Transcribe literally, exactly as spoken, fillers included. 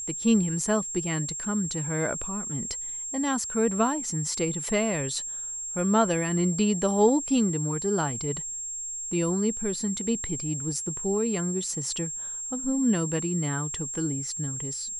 The king himself began to come to her apartment and ask her advice in state affairs. Her mother, and indeed the whole kingdom, were delighted. The only person to be pitied was the poor younger sister, of whom nobody now took the least notice.